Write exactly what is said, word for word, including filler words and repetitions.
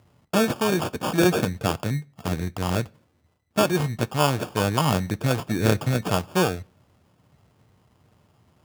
I suppose it's listen, Captain, I replied. That isn't the cause for alarm because the air tanks are full.